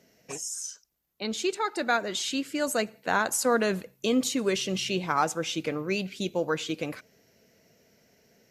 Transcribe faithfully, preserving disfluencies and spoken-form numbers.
And she talked about that she feels like that sort of intuition she has where she can read people, where she can